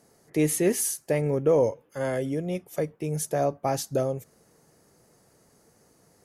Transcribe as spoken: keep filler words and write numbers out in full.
This is Tengu Do, a unique fighting style passed down